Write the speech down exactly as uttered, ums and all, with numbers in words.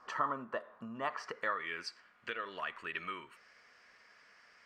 determine the next areas that are likely to move.